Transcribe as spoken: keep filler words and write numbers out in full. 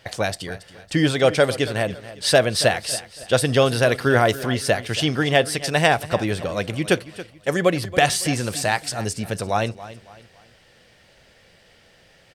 last year. Two years ago, Travis Gibson had seven sacks. Justin Jones has had a career-high three sacks. Rasheem Green had six and a half a couple years ago. Like, if you took everybody's best season of sacks on this defensive line,